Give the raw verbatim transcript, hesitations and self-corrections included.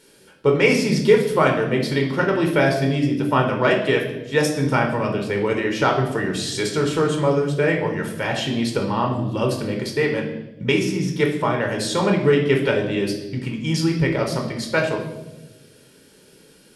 But Macy's Gift Finder makes it incredibly fast and easy to find the right gift just in time for Mother's Day. Whether you're shopping for your sister's first Mother's Day or your fashionista mom who loves to make a statement, Macy's Gift Finder has so many great gift ideas, you can easily pick out something special.